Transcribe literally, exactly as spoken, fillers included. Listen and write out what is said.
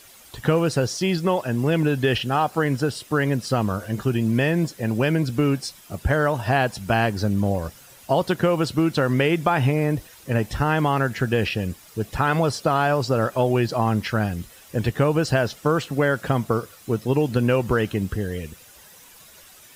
Tecovas has seasonal and limited edition offerings this spring and summer, including men's and women's boots, apparel, hats, bags, and more. All Tecovas boots are made by hand in a time-honored tradition with timeless styles that are always on trend. And Tecovas has first wear comfort with little to no break-in period.